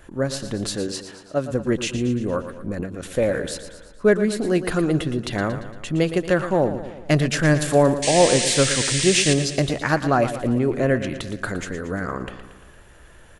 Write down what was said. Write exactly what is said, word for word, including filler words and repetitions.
residences of the rich New York men of affairs, who had recently come into the town to make it their home and to transform all its social conditions and to add life and new energy to the country around.